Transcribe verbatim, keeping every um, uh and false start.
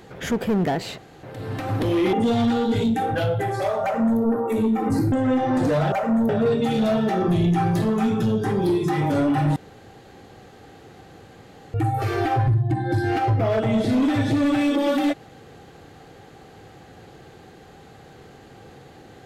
Sukhen Das.